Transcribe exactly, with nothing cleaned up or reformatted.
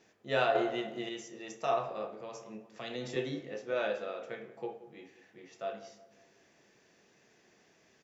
yeah, it it it is it is tough uh, because in financially as well as uh trying to cope with with studies.